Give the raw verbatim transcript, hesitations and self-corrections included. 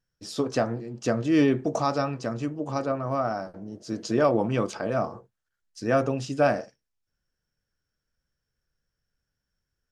说讲讲句不夸张，讲句不夸张的话，你只只要我们有材料，只要东西在，